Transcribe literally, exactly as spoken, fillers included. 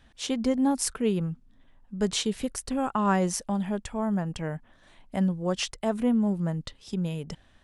She did not scream, but she fixed her eyes on her tormentor and watched every movement he made.